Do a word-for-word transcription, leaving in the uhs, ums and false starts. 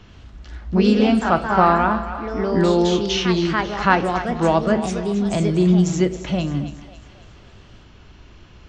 William Farquhar, Loh Chee Kite Robert, and Lim Tze Peng.